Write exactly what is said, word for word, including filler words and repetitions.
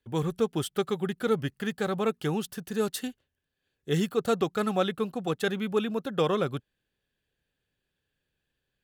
ବ୍ୟବହୃତ ପୁସ୍ତକଗୁଡ଼ିକର ବିକ୍ରି କାରବାର କେଉଁ ସ୍ଥିତିରେ ଅଛି, ଏହି କଥା ଦୋକାନ ମାଲିକଙ୍କୁ ପଚାରିବି ବୋଲି ମୋତେ ଡର ଲାଗୁଛି।